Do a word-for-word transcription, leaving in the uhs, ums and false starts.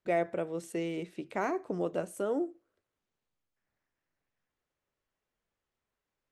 lugar para você ficar, acomodação?